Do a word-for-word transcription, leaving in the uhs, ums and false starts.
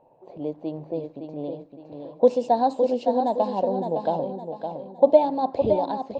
tsheletseng tse fetileng ho hlisa ha sefutho hona ka hare ho moka ho beha maphelo a